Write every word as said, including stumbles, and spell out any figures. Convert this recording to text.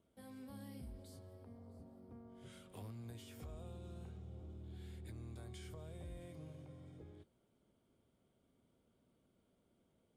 Und ich fall in dein Schweigen.